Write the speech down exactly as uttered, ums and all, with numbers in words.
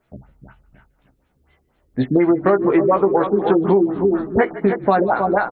This may refer to a brother or sister who practice salah